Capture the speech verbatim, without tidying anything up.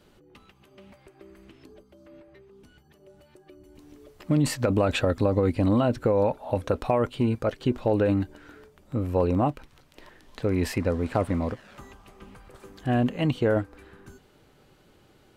When you see the Black Shark logo, you can let go of the power key, but keep holding volume up till you see the recovery mode. And in here,